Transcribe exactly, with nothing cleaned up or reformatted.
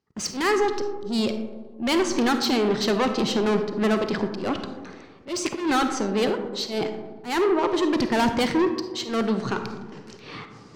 הספינה הזאת היא בין הספינות שנחשבות ישנות ולא בטיחותיות, ויש סיכוי מאוד סביר שהיה מדובר פשוט בתקלה טכנית שלא דווחה.